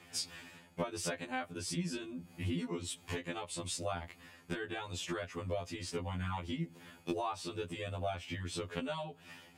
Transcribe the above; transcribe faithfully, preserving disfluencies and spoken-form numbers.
By the second half of the season, he was picking up some slack there down the stretch when Bautista went out. He blossomed at the end of last year. So Cano,